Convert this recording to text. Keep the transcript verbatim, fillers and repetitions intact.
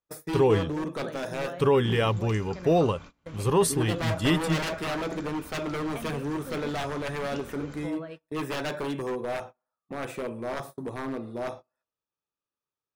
Тролль. Тролли обоего пола, взрослые и дети.